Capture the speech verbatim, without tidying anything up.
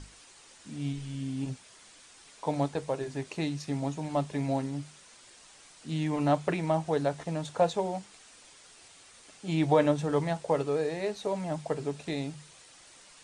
¿Y cómo te parece que hicimos un matrimonio? Y una prima fue la que nos casó. Y bueno, solo me acuerdo de eso, me acuerdo que